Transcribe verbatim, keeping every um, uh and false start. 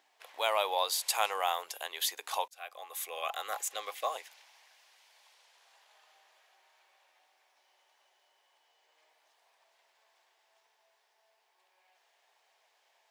where I was, turn around, and you'll see the cog tag on the floor, and that's number five.